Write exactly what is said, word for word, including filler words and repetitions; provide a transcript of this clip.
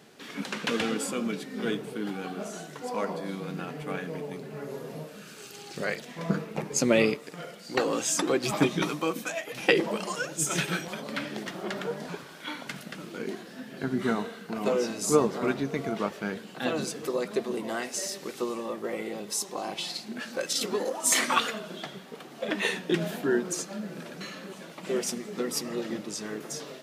Well, there was so much great food that was, it's hard to uh, not try everything. Right. Somebody, Willis, what'd you think of the buffet? Hey, Willis. Here we go. Willis. Was, Willis, what did you think of the buffet? I thought it was delectably nice with a little array of splashed vegetables and fruits. There were some, there were some really good desserts.